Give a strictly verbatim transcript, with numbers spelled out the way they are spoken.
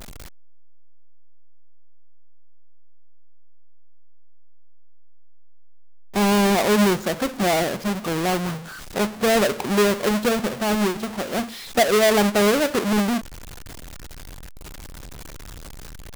À, em mình sẽ thích là ở sân cầu lông. Ok, vậy cũng được, em chơi thể thao nhiều cho khỏe. Vậy lần tới là tụi mình đi